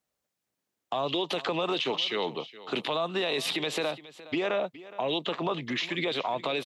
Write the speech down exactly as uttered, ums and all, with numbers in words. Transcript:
Anadolu takımları da çok şey oldu. Hırpalandı ya eski mesela. Bir ara Anadolu takımları güçlüydü gerçekten. Antalya